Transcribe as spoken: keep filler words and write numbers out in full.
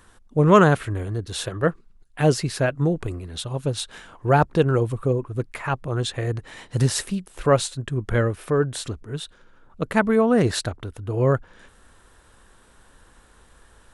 when one afternoon in December, as he sat moping in his office, wrapped in an overcoat with a cap on his head and his feet thrust into a pair of furred slippers, a cabriolet stopped at the door,